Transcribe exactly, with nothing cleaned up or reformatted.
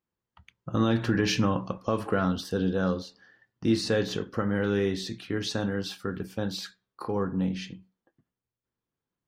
Unlike traditional above-ground citadels, these sites are primarily secure centers for defense coordination.